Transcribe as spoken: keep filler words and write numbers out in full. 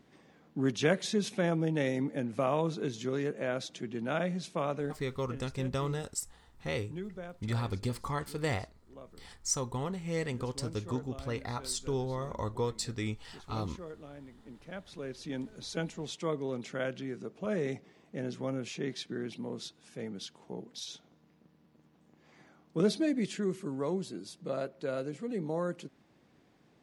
rejects his family name and vows, as Juliet asked, to deny his father. If you go to Dunkin' Donuts, hey, you have a gift card for that. So go on ahead and go to the Google Play App Store or go to the... Um, one short line encapsulates the central struggle and tragedy of the play and is one of Shakespeare's most famous quotes. Well, this may be true for roses, but uh, there's really more to...